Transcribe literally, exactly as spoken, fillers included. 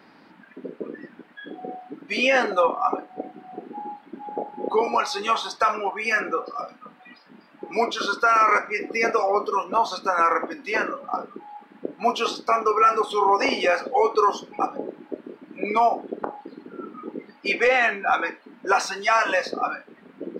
viendo cómo el Señor se está moviendo. Muchos se están arrepintiendo, otros no se están arrepintiendo. Muchos están doblando sus rodillas, otros no. Y ven, amén, las señales, amén,